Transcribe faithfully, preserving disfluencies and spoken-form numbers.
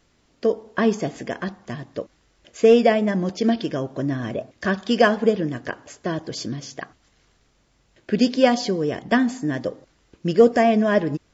と挨拶があった後、盛大な餅まきが行われ、活気があふれる中、スタートしました。プリキュアショーやダンスなど、見応えのある